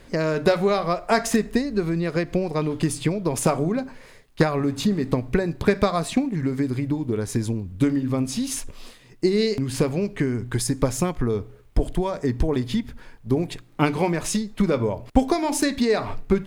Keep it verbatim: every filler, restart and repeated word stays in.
euh, d'avoir accepté de venir répondre à nos questions dans Ça roule, car le team est en pleine préparation du lever de rideau de la saison deux mille vingt-six, et nous savons que, que c'est pas simple pour toi et pour l'équipe, donc un grand merci tout d'abord. Pour commencer, Pierre, peux-tu